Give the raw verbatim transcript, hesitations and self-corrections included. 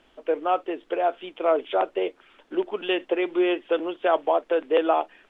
atârnate spre a fi tranșate, lucrurile trebuie să nu se abată de la